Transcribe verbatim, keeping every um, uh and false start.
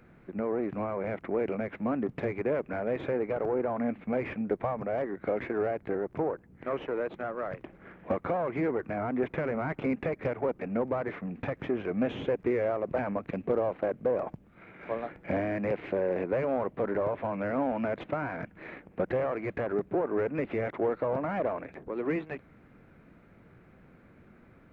There's no reason why we have to wait till next Monday to take it up. Now, they say they got to wait on Information Department of Agriculture to write their report. No, sir, that's not right. Well, call Hubert now and just tell him I can't take that whipping. Nobody from Texas or Mississippi or Alabama can put off that bill. Well, and if uh, they want to put it off on their own, that's fine. But they ought to get that report written if you have to work all night on it. Well, the reason it